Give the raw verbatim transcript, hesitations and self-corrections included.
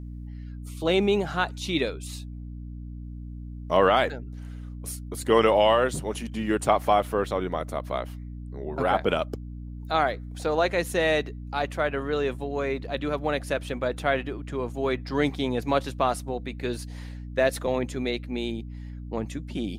Flaming Hot Cheetos. All right. Let's, let's go into ours. Why don't you do your top five first? I'll do my top five. And we'll okay. wrap it up. All right. So like I said, I try to really avoid – I do have one exception, but I try to do, to avoid drinking as much as possible because that's going to make me want to pee.